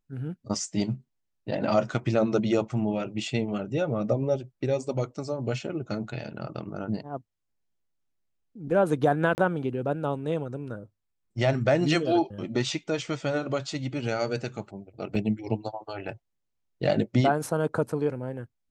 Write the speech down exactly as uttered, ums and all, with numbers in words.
Hı hı. Nasıl diyeyim? Yani arka planda bir yapı mı var, bir şey mi var diye, ama adamlar biraz da baktığın zaman başarılı kanka, yani adamlar hani. Ya biraz da genlerden mi geliyor? Ben de anlayamadım da. Yani bence Bilmiyorum bu ya. Beşiktaş ve Fenerbahçe gibi rehavete kapılıyorlar. Benim yorumlamam öyle. Yani bir Ben sana katılıyorum aynen.